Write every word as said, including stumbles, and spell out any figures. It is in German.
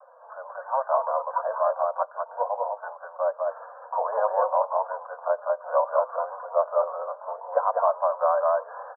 Korea wurde auch noch in der Zeit, als wir auch gesagt haben, Japan war da,